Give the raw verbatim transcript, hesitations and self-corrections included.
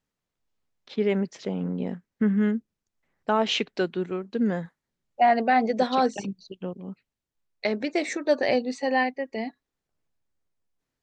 Kiremit rengi. Hı hı. Daha şık da durur, değil mi? Yani bence daha Gerçekten güzel olur. E, bir de şurada da elbiselerde de